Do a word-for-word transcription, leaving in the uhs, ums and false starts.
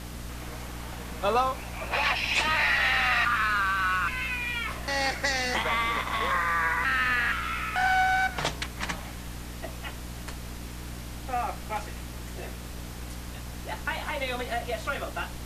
Hello? Oh, classic. Yeah, hi, hi Naomi. Uh, yeah, sorry about that.